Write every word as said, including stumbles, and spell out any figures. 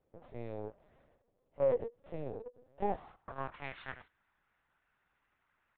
to, to, to this location.